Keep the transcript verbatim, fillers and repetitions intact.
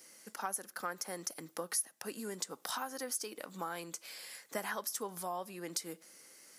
positive content and books that put you into a positive state of mind that helps to evolve you into